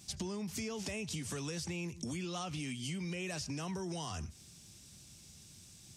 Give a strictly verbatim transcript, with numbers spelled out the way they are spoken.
Bloomfield, thank you for listening. We love you. You made us number one.